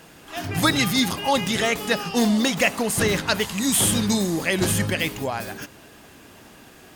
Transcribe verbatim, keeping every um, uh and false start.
Venez vivre en direct un méga concert avec Youssou N'Dour et le Super Étoile.